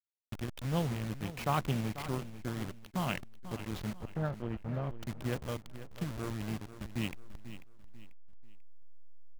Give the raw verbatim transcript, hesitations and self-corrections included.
to get to know him in a shockingly short period of time, but it was apparently enough to get us to where we needed to be.